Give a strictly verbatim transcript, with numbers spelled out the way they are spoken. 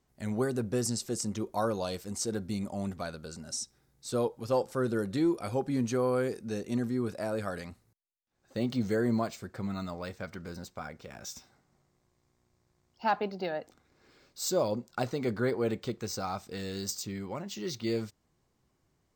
and where the business fits into our life instead of being owned by the business. So without further ado, I hope you enjoy the interview with Allie Harding. Thank you very much for coming on the Life After Business podcast. Happy to do it. So I think a great way to kick this off is to, why don't you just give